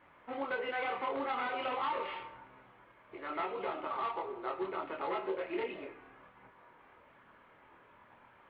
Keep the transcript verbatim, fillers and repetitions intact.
هم الذين يرفعونها إلى العرش. إذا لابد أن تخاطبوا، لابد أن تتودد إليهم.